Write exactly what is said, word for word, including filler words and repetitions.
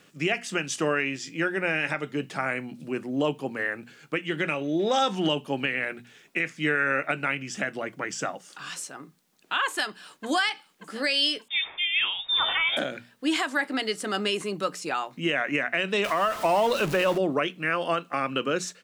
The X-Men stories, you're going to have a good time with Local Man, but you're going to love Local Man if you're a nineties head like myself. Awesome. Awesome. What great... Uh, we have recommended some amazing books, y'all. Yeah, yeah. And they are all available right now on Omnibus.